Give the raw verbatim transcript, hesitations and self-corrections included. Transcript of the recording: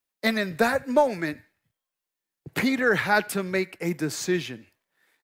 And in that moment, Peter had to make a decision.